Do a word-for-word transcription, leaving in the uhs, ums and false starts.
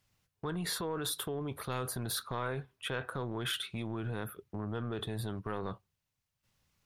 When he saw the stormy clouds in the sky, Jacko wished he would have remembered his umbrella.